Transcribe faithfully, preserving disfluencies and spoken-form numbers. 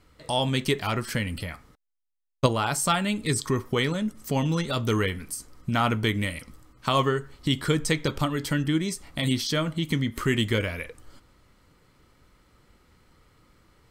all make it out of training camp. The last signing is Griff Whalen, formerly of the Ravens. Not a big name. However, he could take the punt return duties and he's shown he can be pretty good at it.